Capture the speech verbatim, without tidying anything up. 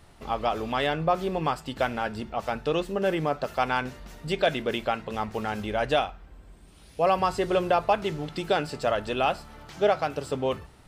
Agak lumayan bagi memastikan Najib akan terus menerima tekanan jika diberikan pengampunan diraja. Walau masih belum dapat dibuktikan secara jelas, gerakan tersebut